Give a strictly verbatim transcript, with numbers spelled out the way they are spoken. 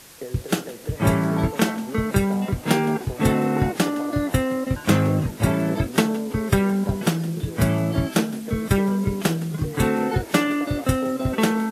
El treinta y tres por ciento también